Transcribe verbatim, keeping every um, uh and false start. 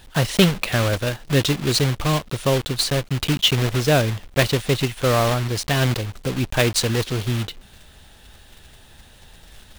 I think, however, that it was in part the fault of certain teaching of his own, better fitted for our understanding, that we paid so little heed.